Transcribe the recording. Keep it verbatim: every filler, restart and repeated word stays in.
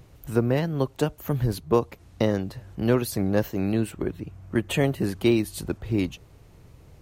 The man looked up from his book and, noticing nothing newsworthy, returned his gaze to the page.